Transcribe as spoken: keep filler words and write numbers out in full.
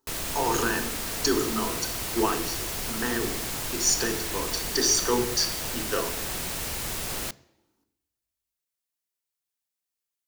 Oren, diwrnod, gwaith, mewn, eisteddfod, disgownt, iddo.